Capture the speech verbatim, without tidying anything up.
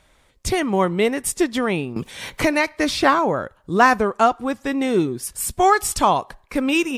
ten more minutes to dream. Connect the shower. Lather up with the news, sports talk, comedian